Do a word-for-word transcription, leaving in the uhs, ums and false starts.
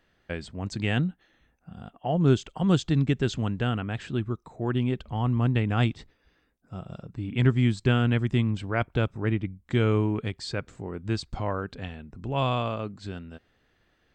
Guys, once again, uh, almost almost didn't get this one done. I'm actually recording it on Monday night. Uh, the interview's done, everything's wrapped up, ready to go, except for this part and the blogs and the